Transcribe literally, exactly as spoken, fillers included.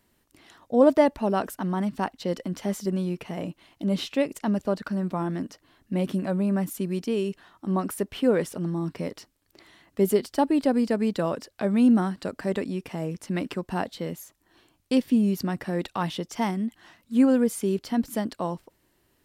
All of their products are manufactured and tested in the U K in a strict and methodical environment, making Arima C B D amongst the purest on the market. Visit w w w dot arima dot co dot u k to make your purchase. If you use my code Aisha ten, you will receive ten percent off